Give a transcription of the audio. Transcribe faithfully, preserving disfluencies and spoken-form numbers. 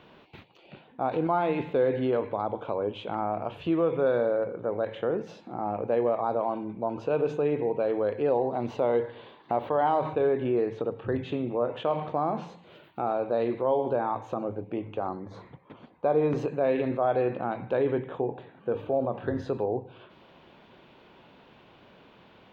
Uh, in my third year of Bible college, uh, a few of the, the lecturers, uh, they were either on long service leave or they were ill, and so uh, for our third year sort of preaching workshop class, uh, they rolled out some of the big guns. That is, they invited uh, David Cook, the former principal